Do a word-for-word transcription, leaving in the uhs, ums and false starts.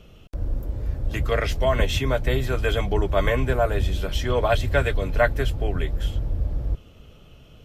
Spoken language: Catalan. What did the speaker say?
Li correspon així mateix el desenvolupament de la legislació bàsica de contractes públics.